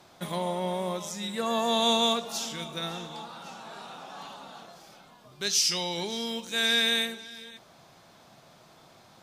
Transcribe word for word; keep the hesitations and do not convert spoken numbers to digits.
ها زیاد شدم به شوق